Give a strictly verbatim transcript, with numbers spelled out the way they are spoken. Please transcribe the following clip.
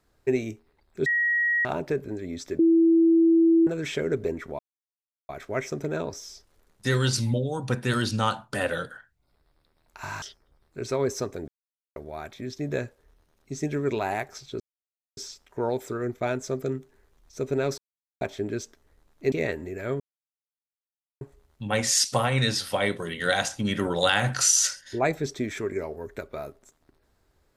any content than there used to be. Another show to binge watch. Watch, watch something else. There is more, but there is not better. Ah, there's always something to watch. You just need to, you just need to relax, just scroll through and find something, something else to watch, and just again, you know. My spine is vibrating. You're asking me to relax? Life is too short to get all worked up about